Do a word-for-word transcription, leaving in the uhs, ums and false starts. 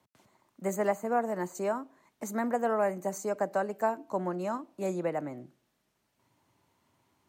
Des de la seva ordenació és membre de l'organització catòlica Comunió i Alliberament.